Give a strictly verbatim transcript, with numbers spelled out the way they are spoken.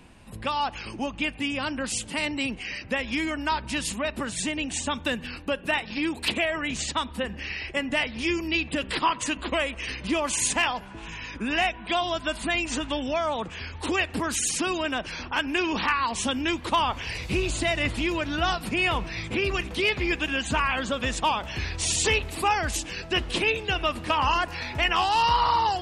God will get the understanding that you're not just representing something, but that you carry something, and that you need to consecrate yourself. Let go of the things of the world. Quit pursuing a, a new house, a new car. He said if you would love Him, He would give you the desires of His heart. Seek first the kingdom of God, and all